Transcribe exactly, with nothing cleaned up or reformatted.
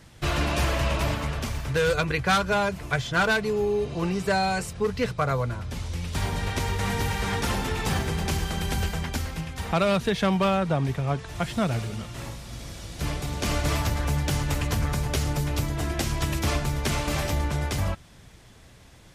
د امریکا غږ آشنا رادیو اونیزه سپورتي خبرونه هر سه شنبه د امریکا غږ آشنا رادیو نه